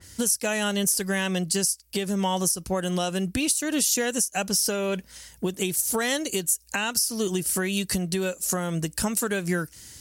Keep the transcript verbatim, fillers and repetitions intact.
this guy on Instagram and just give him all the support and love. And be sure to share this episode with a friend. It's absolutely free. You can do it from the comfort of your